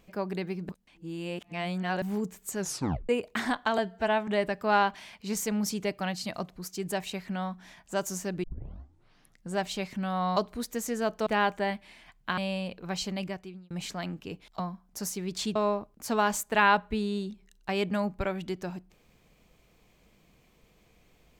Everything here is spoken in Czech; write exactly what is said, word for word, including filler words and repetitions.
jako kdybych byl na vůdce sudy, ale pravda je taková, že si musíte konečně odpustit za všechno, za co se by za všechno. Odpusťte si za to, dáte a vaše negativní myšlenky, o co si vyčítáte, co vás trápí a jednou provždy toho